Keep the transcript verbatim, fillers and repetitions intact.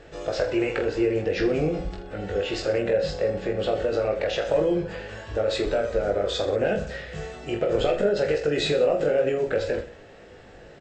Passat dimecres, dia vint de juny, enregistrament que estem fent nosaltres en el Caixa Fòrum de la ciutat de Barcelona. I per nosaltres aquesta edició de l'Altra Ràdio que estem